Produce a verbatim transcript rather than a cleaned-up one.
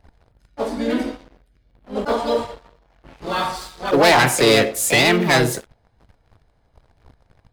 The way I see it, Sam has